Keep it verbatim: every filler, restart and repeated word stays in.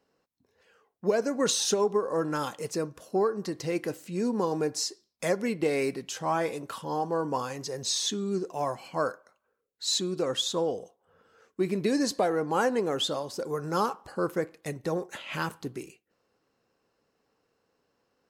Whether we're sober or not, it's important to take a few moments every day to try and calm our minds and soothe our heart, soothe our soul. We can do this by reminding ourselves that we're not perfect and don't have to be.